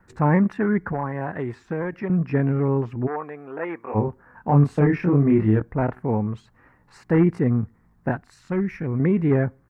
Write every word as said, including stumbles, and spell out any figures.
It's time to require a Surgeon General's warning label on social media platforms stating that social media